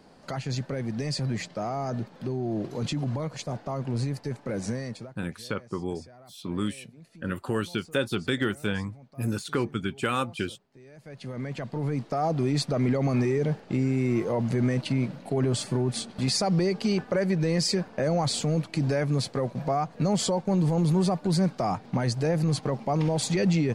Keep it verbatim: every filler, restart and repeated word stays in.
caixas de previdências do Estado, do antigo Banco Estatal, inclusive, teve presente. An acceptable solution. And of course, if that's a bigger thing in the scope of the job, just efetivamente aproveitado isso da melhor maneira e, obviamente, colher os frutos de saber que previdência é um assunto que deve nos preocupar não só quando vamos nos aposentar, mas deve nos preocupar no nosso dia a dia.